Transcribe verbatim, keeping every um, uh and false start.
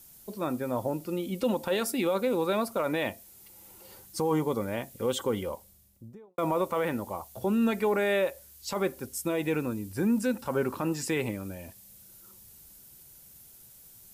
ことなんていうのは本当にいともたやすいわけでございますからね。そういうことね。よし来いよ。で、まだ食べへんのか。こんだけ俺喋って繋いでるのに全然食べる感じせえへんよね。